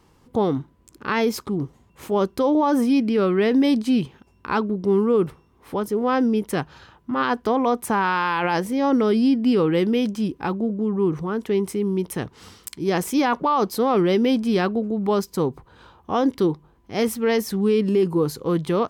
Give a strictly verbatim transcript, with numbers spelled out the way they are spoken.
com high school for towards Yídì Ọ̀rẹ́ Méjì Agugun Road forty-one metre máa tọ́ lọ tààrà sí ọ̀nà Yídì Ọ̀rẹ́ Méjì Agugun Road one hundred twenty metre yà sí apá ọ̀tún Ọ̀rẹ́ Méjì Agugun bus stop onto Expressway Lagos Ọjọ́